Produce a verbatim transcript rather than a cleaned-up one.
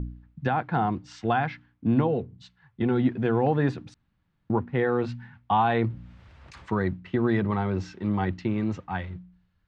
dot com slash Knowles. You know, you, there are all these repairs. I, for a period when I was in my teens, I